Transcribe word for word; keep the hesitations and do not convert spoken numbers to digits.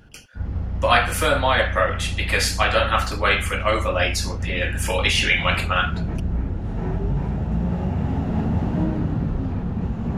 But I prefer my approach because I don't have to wait for an overlay to appear before issuing my command.